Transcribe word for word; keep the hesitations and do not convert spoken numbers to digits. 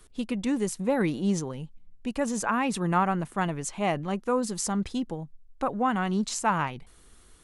He could do this very easily, because his eyes were not on the front of his head like those of some people, but one on each side.